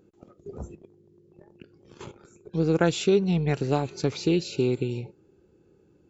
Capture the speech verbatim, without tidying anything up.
возвращение мерзавца все серии